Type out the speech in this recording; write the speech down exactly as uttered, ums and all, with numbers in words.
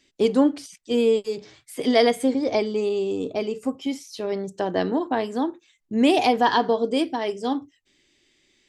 Et donc, ce qui est- c'est- la, la série, elle est, elle est focus sur une histoire d'amour, par exemple, mais elle va aborder, par exemple,